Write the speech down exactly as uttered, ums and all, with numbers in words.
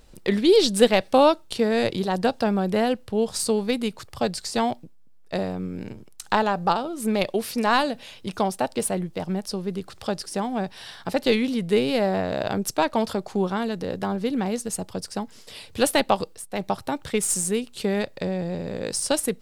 lui, je dirais pas qu'il adopte un modèle pour sauver des coûts de production euh, à la base, mais au final, il constate que ça lui permet de sauver des coûts de production. Euh, en fait, il a eu l'idée, euh, un petit peu à contre-courant, là, de, d'enlever le maïs de sa production. Puis là, c'est, impor- c'est important de préciser que euh, ça, c'est